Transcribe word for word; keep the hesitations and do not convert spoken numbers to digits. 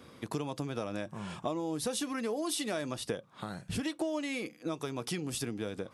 車止めたらね、うん、あの久しぶりに恩師に会いまして、はい、首里高になんか今勤務してるみたいで、